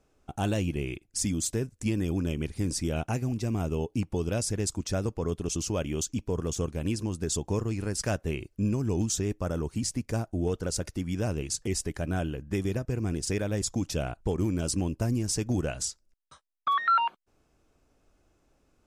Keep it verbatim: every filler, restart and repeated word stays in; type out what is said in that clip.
Al aire. Si usted tiene una emergencia, haga un llamado y podrá ser escuchado por otros usuarios y por los organismos de socorro y rescate. No lo use para logística u otras actividades. Este canal deberá permanecer a la escucha por unas montañas seguras.